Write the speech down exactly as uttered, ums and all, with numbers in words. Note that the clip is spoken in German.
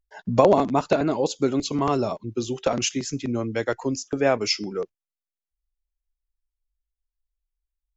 Bauer machte eine Ausbildung zum Maler und besuchte anschließend die Nürnberger Kunstgewerbeschule.